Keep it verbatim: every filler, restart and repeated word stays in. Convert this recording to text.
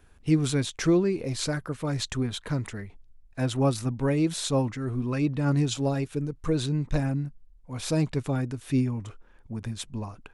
He was as truly a sacrifice to his country as was the brave soldier who laid down his life in the prison pen or sanctified the field with his blood.